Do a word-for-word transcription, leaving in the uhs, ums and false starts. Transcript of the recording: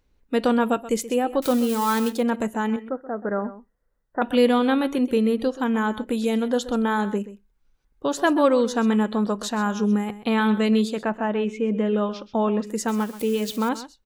Με το να βαπτιστεί από τον Ιωάννη και να πεθάνει στο σταυρό, θα πληρώναμε την ποινή του θανάτου πηγαίνοντας στον Άδη. Πώς θα μπορούσαμε να τον δοξάζουμε εάν δεν είχε καθαρίσει εντελώς όλες τις αμαρτίες μας?